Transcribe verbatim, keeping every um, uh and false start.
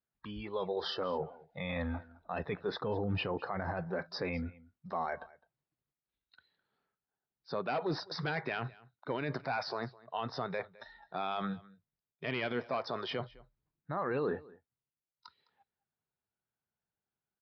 B-level show, and I think this Go Home show kind of had that same vibe. So that was SmackDown, going into Fastlane on Sunday. Um, any other thoughts on the show? Not really.